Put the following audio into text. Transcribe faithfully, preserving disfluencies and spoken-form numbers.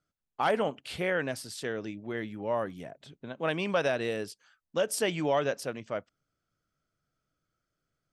I don't care necessarily where you are yet. And what I mean by that is, let's say you are that seventy-five